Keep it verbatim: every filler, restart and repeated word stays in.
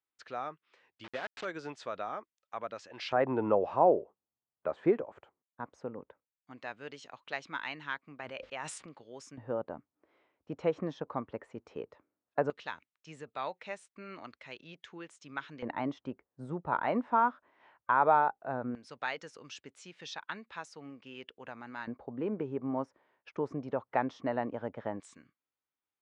Klar, die Werkzeuge sind zwar da, aber das entscheidende Know-how, das fehlt oft. Absolut. Und da würde ich auch gleich mal einhaken bei der ersten großen Hürde, die technische Komplexität. Also klar, diese Baukästen und K I-Tools, die machen den Einstieg super einfach, aber ähm, sobald es um spezifische Anpassungen geht oder man mal ein Problem beheben muss, stoßen die doch ganz schnell an ihre Grenzen.